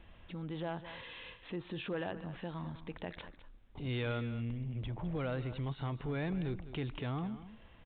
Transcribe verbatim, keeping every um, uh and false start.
qui ont déjà fait ce choix-là d'en faire un spectacle. Et euh, du coup, voilà, effectivement, c'est un poème de quelqu'un